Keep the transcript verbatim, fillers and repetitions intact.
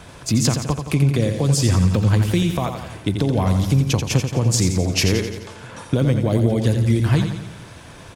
指責北京嘅軍事行動係非法，亦都話已經作出軍事部署。兩名維和人員喺